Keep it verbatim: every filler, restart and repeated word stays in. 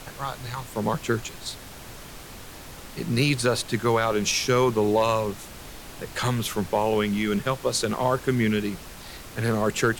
And right now from our churches. It needs us to go out and show the love that comes from following you, and help us in our community and in our church